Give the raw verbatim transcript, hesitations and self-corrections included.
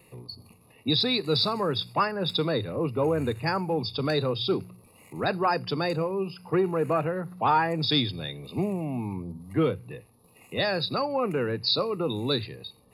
You see, the summer's finest tomatoes go into Campbell's tomato soup. Red-ripe tomatoes, creamery butter, fine seasonings. Mmm, good. Yes, no wonder it's so delicious.